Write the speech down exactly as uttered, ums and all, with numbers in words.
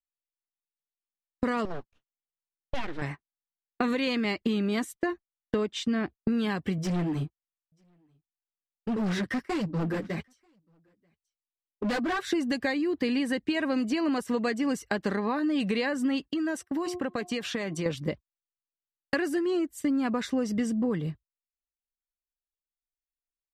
Пролог. Первое. Время и место точно не определены. Боже, какая благодать! Добравшись до каюты, Лиза первым делом освободилась от рваной, грязной и насквозь пропотевшей одежды. Разумеется, не обошлось без боли.